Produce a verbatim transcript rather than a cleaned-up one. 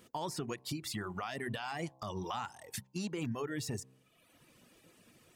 Also what keeps your ride or die alive. eBay Motors has